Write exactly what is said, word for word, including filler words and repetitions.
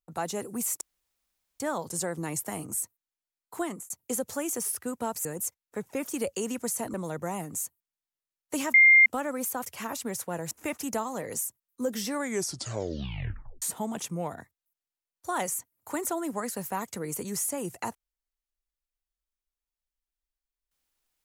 budget, we st- still deserve nice things. Quince is a place to scoop up goods for fifty to eighty percent similar brands. They have buttery soft cashmere sweaters, fifty dollars. Luxurious Italian. So much more. Plus, Quince only works with factories that use safe, ethical